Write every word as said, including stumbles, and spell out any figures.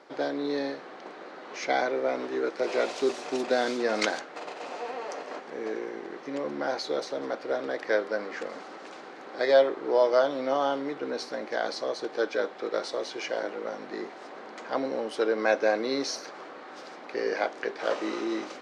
دنی شهروندی و تجدد بودن یا نه، اینو محض اصلا مطرح نکردن ایشون. اگر واقعا اینا هم میدونستن که اساس تجدد، اساس شهروندی همون عنصر مدنی است که حق طبیعی